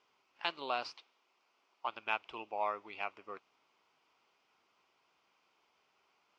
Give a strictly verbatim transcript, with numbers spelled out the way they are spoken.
And last, on the map toolbar we have the vertex.